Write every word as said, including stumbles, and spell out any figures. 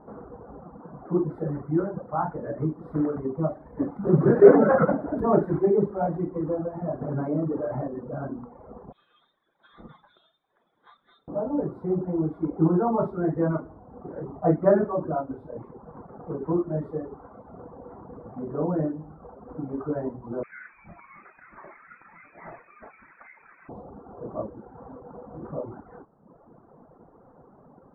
Putin said, if you're in the pocket, I'd hate to see what you come. No, it's the biggest project they've ever had, and I ended, I had it done. By the way, the same thing with Xi. It was almost an identical, identical conversation. With Putin, I said, you go in to Ukraine. Republic. Republic.